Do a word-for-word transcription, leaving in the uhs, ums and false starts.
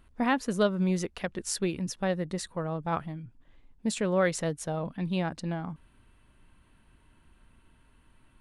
Perhaps his love of music kept it sweet in spite of the discord all about him. Mister Lorry said so, and he ought to know.